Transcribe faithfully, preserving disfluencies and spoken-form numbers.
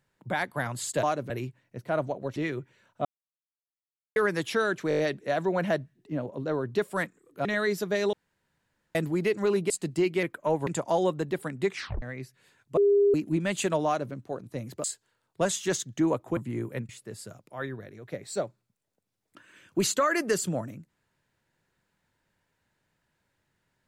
background stuff. A lot of it is kind of what we're do. Uh, here in the church, we had everyone had you know there were different dictionaries available, and we didn't really get to dig it over into all of the different dictionaries. But we we mentioned a lot of important things. But let's just do a quick view and finish this up. Are you ready? Okay, so we started this morning.